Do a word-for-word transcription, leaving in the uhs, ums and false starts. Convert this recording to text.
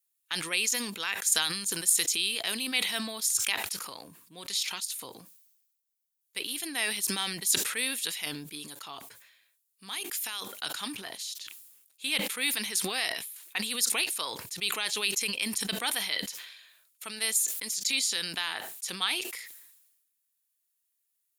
and raising black sons in the city only made her more skeptical, more distrustful. But even though his mum disapproved of him being a cop, Mike felt accomplished. He had proven his worth, and he was grateful to be graduating into the Brotherhood from this institution that, to Mike,